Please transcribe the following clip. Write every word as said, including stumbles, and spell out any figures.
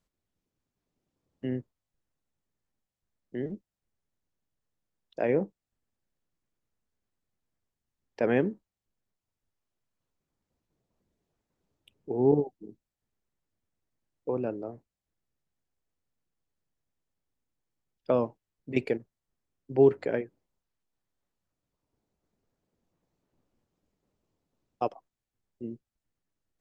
مم. مم. ايوه. تمام. اوه. اوه لا لا. اه. بيكن. بورك ايوه. طبعا. مم.